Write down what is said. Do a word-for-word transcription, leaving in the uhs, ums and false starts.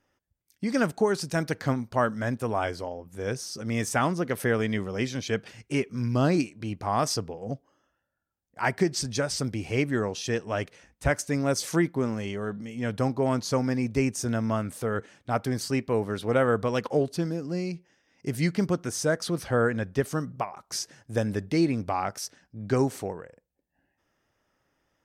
You can, of course, attempt to compartmentalize all of this. I mean, it sounds like a fairly new relationship. It might be possible. I could suggest some behavioral shit like texting less frequently, or, you know, don't go on so many dates in a month, or not doing sleepovers, whatever. But like ultimately, if you can put the sex with her in a different box than the dating box, go for it.